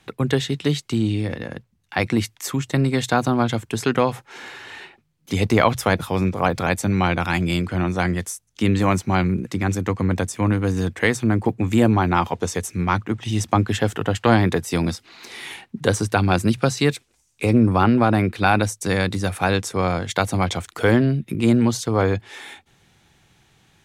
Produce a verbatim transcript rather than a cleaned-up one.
unterschiedlich. Die äh, eigentlich zuständige Staatsanwaltschaft Düsseldorf, die hätte ja auch zweitausenddreizehn mal da reingehen können und sagen, jetzt geben Sie uns mal die ganze Dokumentation über diese Trace und dann gucken wir mal nach, ob das jetzt ein marktübliches Bankgeschäft oder Steuerhinterziehung ist. Das ist damals nicht passiert. Irgendwann war dann klar, dass der, dieser Fall zur Staatsanwaltschaft Köln gehen musste, weil